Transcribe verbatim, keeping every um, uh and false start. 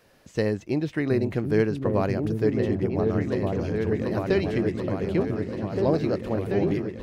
Says industry-leading converters providing up to thirty-two bit one hundred. Now thirty-two bit's overkill, as long as you've got twenty-four bit.